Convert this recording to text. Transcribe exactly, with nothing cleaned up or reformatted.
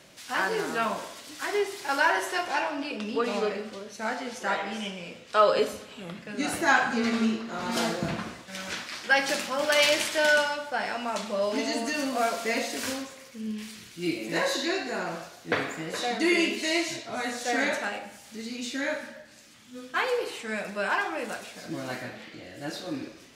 I, I just know. don't. I just, a lot of stuff I don't get meat what are you on, looking for? So I just stop right. eating it. Oh, it's here. You like, stop eating meat on uh, like Chipotle and stuff, like on my bowl. You just do or vegetables? Mm-hmm. Yeah. That's good though. Yeah, fish. Do you eat fish or shrimp? Type. Did you eat shrimp? I eat shrimp, but I don't really like shrimp. It's more like a, yeah, that's what